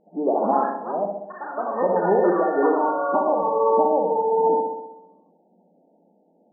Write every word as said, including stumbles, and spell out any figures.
Như vậy ha. Có mong muốn đi ra vậy luôn.